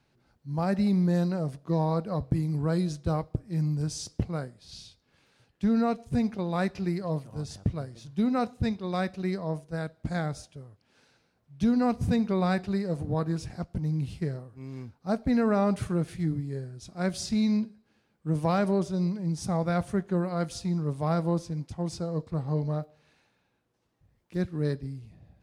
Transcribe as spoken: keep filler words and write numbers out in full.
Mighty men of God are being raised up in this place. Do not think lightly of this place. Do not think lightly of that pastor. Do not think lightly of what is happening here. Mm. I've been around for a few years. I've seen revivals in, in South Africa. I've seen revivals in Tulsa, Oklahoma. Get ready.